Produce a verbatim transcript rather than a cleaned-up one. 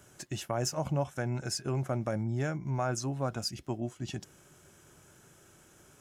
Ich weiß auch noch, wenn es irgendwann bei mir mal so war, dass ich berufliche